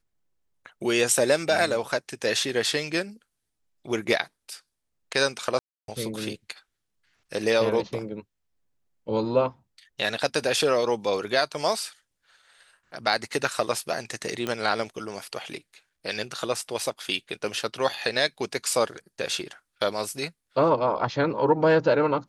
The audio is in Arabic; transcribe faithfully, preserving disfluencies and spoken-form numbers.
ويا سلام بقى لو مم. خدت تأشيرة شنجن ورجعت، كده انت خلاص موثوق شنجن. فيك، اللي هي يعني اوروبا. شنجن. والله. يعني خدت تأشيرة اوروبا ورجعت مصر، بعد كده خلاص بقى انت تقريبا العالم كله مفتوح ليك، لان انت خلاص اتوثق فيك، انت مش هتروح هناك وتكسر التأشيرة. فاهم قصدي؟ اه اه، عشان اوروبا هي تقريبا